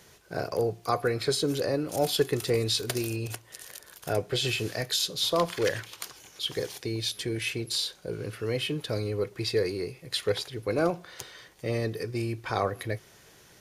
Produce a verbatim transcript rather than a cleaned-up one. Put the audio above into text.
uh, operating systems, and also contains the uh, Precision X software. So get these two sheets of information telling you about P C I E Express three point oh and the power connect.